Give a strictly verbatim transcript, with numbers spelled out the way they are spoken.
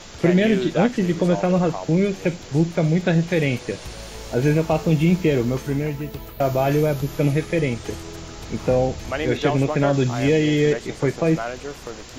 Primeiro, de, antes de começar no rascunho, você busca muita referência. Às vezes eu passo um dia inteiro, meu primeiro dia de trabalho é buscando referência. Então, eu chego no final do dia e, e foi só isso.